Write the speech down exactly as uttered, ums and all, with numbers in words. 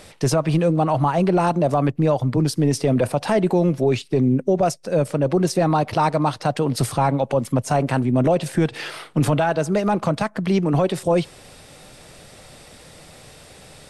Deshalb habe ich ihn irgendwann auch mal eingeladen. Er war mit mir auch im Bundesministerium der Verteidigung, wo ich den Oberst äh, von der Bundeswehr mal klar gemacht hatte, um zu fragen, ob er uns mal zeigen kann, wie man Leute führt. Und von daher, da sind wir immer in Kontakt geblieben und heute freue ich mich